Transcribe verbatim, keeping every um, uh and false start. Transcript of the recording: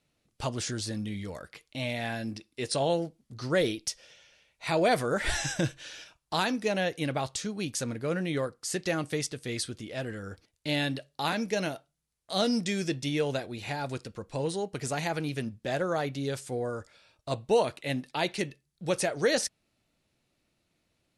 publishers in New York, and it's all great. However, I'm going to, in about two weeks, I'm going to go to New York, sit down face to face with the editor, and I'm going to undo the deal that we have with the proposal because I have an even better idea for a book. And I could, what's at risk